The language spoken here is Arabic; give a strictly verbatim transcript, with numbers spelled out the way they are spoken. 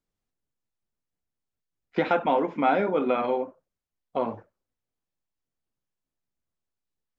في حد معروف معاه ولا هو؟ اه.